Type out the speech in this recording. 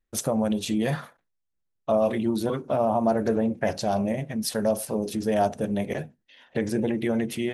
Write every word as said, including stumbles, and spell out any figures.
कम होनी चाहिए और यूजर हमारा डिजाइन पहचाने इंस्टेड ऑफ चीजें याद करने के। फ्लेक्सिबिलिटी होनी चाहिए,